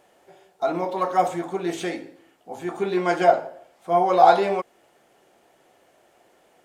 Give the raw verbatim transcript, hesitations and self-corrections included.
المطلقة في كل شيء وفي كل مجال، فهو العليم